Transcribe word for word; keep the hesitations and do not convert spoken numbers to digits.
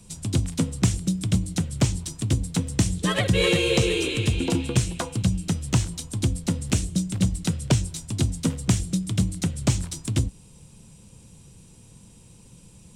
Let it be.